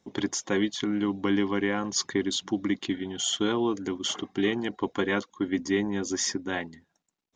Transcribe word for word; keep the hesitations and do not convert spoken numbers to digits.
Представителю Боливарианской Республики Венесуэла для выступления по порядку ведения заседания.